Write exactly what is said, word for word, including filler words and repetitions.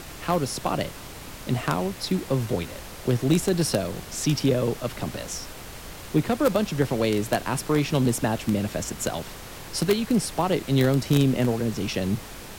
how to spot it, and how to avoid it with Lisa Dussault, C T O of Compass. We cover a bunch of different ways that aspirational mismatch manifests itself so that you can spot it in your own team and organization,